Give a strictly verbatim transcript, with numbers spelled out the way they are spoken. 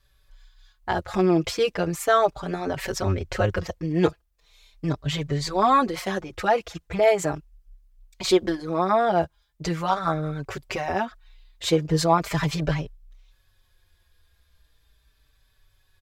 à prendre mon pied comme ça, en prenant, en faisant mes toiles comme ça. Non, non, j'ai besoin de faire des toiles qui plaisent. J'ai besoin de voir un coup de cœur. J'ai besoin de faire vibrer.